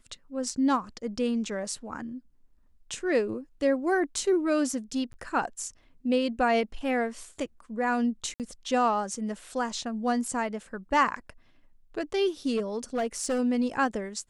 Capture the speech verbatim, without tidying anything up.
was not a dangerous one. True, there were two rows of deep cuts, made by a pair of thick, round-toothed jaws in the flesh on one side of her back, but they healed like so many others